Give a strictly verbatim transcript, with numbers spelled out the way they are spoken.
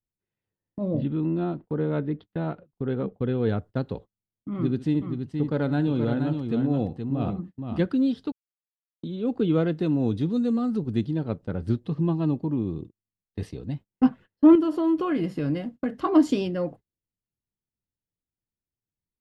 自分がこれができた、これがこれをやったと。で別に別に人から何を言われなくても、まあ逆に人よく言われても自分で満足できなかったらずっと不満が残るですよね。あ、本当その通りですよね。やっぱり魂の